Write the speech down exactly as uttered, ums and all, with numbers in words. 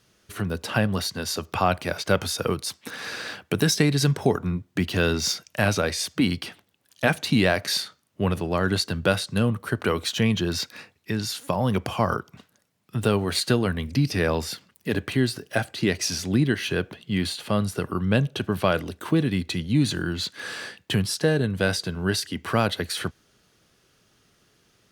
from the timelessness of podcast episodes. But this date is important because, as I speak, F T X, one of the largest and best-known crypto exchanges, is falling apart. Though we're still learning details, it appears that F T X's leadership used funds that were meant to provide liquidity to users to instead invest in risky projects for